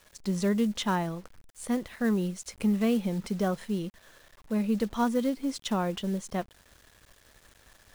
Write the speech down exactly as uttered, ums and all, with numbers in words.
deserted child, sent Hermes to convey him to Delphi, where he deposited his charge on the step.